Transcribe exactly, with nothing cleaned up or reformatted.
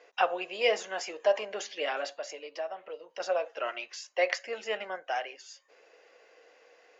Avui dia és una ciutat industrial especialitzada en productes electrònics, tèxtils i alimentaris.